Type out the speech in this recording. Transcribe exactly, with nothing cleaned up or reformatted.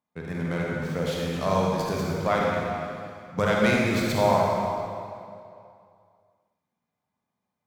in the medical profession, oh, this doesn't apply to me. But I made this talk